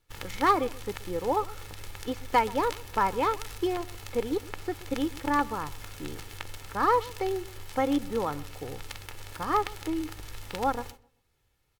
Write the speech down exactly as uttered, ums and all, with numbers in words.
Жарится пирог, и стоят в порядке тридцать три кровати, каждый по ребенку, каждый сорок.